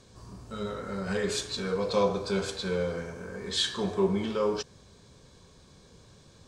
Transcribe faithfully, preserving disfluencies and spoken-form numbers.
Uh, heeft uh, wat dat betreft uh, is compromisloos.